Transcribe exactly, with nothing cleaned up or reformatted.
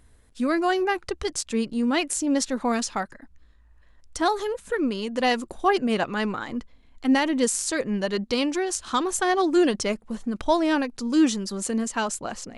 You are going back to Pitt Street, you might see Mister Horace Harker. Tell him from me that I have quite made up my mind, and that it is certain that a dangerous, homicidal lunatic with Napoleonic delusions was in his house last night.